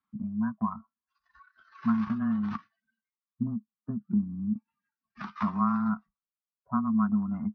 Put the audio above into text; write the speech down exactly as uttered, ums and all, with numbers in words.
แดงมากกว่ามันก็เลยมืดตึ๊ดอย่างนี้แต่ว่าถ้าเรามาดูใน